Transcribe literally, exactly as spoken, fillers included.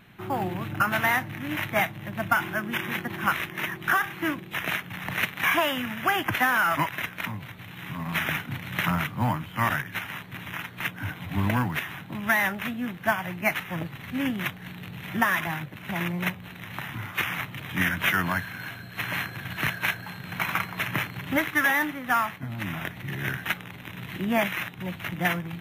Pause on the last three steps as the butler reaches the cup. Cut to... Hey, wake up. Oh, oh, uh, uh, oh I'm sorry. Where were we? Ramsey, you've got to get some sleep. Lie down for ten minutes. Yeah, I'd sure like that. Mister Ramsey's off. I'm not here. Yes, Mister Doty.